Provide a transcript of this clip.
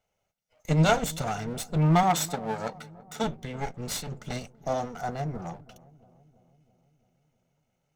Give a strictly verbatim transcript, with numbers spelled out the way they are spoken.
In those times, the masterwork could be written simply on an emerald.